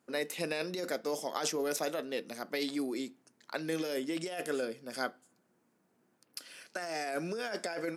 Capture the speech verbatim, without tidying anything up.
ใน tenant เดียวกับตัวของ azure website ดอท เน็ต นะครับไปอยู่อีกอันนึงเลยแยกๆกันเลยนะครับแต่เมื่อกลายเป็น